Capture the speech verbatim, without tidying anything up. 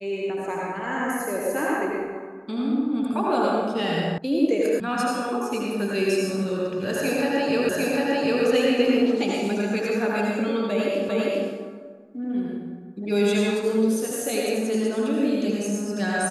na farmácia, sabe? Hum, qual banco que é? Inter. Nossa, eu não consigo fazer isso nos outros. Assim, eu até tenho, eu, assim, eu, até tenho, eu usei Inter muito tempo, mas depois eu acabei indo no Nubank, bem. Hum. E hoje eu uso no C seis, eles não dividem esses gastos.